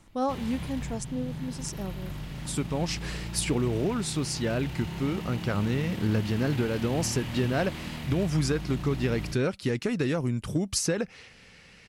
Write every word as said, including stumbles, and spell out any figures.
Well, you can trust me with Missus Elwood. Se penche sur le rôle social que peut incarner la Biennale de la danse, cette biennale dont vous êtes le co-directeur, qui accueille d'ailleurs une troupe, celle